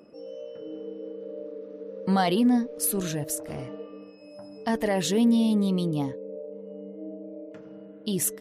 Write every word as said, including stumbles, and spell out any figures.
Марина Суржевская. Отражение не меня. Иск.